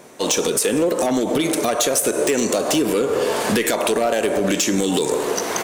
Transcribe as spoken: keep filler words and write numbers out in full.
al cetățenilor, am oprit această tentativă de capturare a Republicii Moldova.